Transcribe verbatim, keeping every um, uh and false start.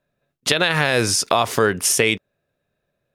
Jenna has offered Sage